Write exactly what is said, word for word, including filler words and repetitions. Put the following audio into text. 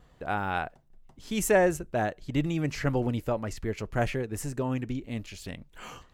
Uh, he says that he didn't even tremble when he felt my spiritual pressure. This is going to be interesting.